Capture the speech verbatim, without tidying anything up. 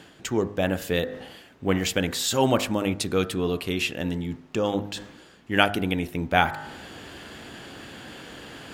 tour benefit when you're spending so much money to go to a location and then you don't, you're not getting anything back?